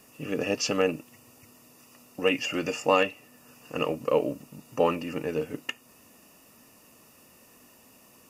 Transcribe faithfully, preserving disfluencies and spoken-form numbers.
You've got the head cement right through the fly, and it'll, it'll bond even to the hook.